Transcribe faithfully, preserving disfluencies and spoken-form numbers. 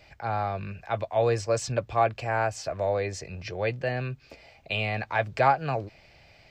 Um, I've always listened to podcasts. I've always enjoyed them. And I've gotten a